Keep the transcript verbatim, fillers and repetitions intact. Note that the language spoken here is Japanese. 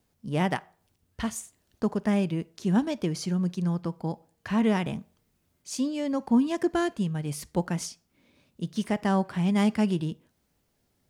やだ、パスと答える極めて後ろ向きの男、カール・アレン。親友の婚約パーティーまですっぽかし、生き方を変えない限り、